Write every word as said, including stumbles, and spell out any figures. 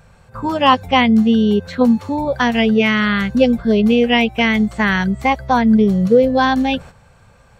คู่รักกันดีชมพู่อารยายังเผยในรายการสามแซ่บตอนหนึ่งด้วยว่าไม่